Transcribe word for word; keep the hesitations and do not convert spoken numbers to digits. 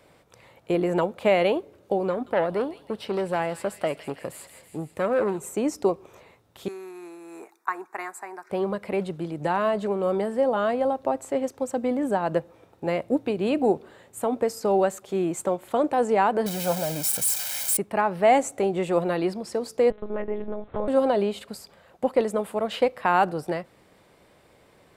Eles não querem ou não podem utilizar essas técnicas. Então, eu insisto que a imprensa ainda tem uma credibilidade, um nome a zelar e ela pode ser responsabilizada, né? O perigo são pessoas que estão fantasiadas de jornalistas, se travestem de jornalismo seus textos, mas eles não são jornalísticos porque eles não foram checados, né?